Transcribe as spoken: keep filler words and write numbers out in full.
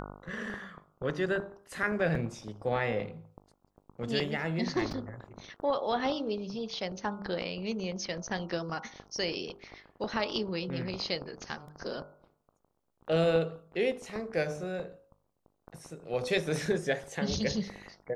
我觉得唱的很奇怪诶，我觉得你 押韵还蛮我我还以为你会选唱歌诶，因为你很喜欢唱歌嘛，所以我还以为你会嗯。选择唱歌。呃，因为唱歌是是我确实是喜欢唱歌，